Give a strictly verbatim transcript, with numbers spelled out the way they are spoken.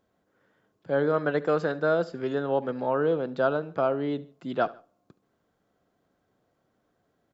Paragon Medical Centre, Civilian War Memorial and Jalan Pari Dedap